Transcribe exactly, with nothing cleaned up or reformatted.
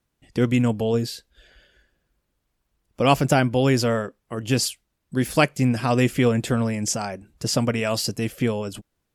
there would be no bullies. But oftentimes bullies are, are just reflecting how they feel internally inside to somebody else that they feel is